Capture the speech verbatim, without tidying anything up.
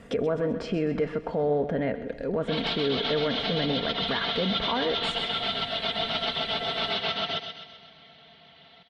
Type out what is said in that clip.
it wasn't too difficult, and it, it wasn't too, there weren't too many like rapid parts.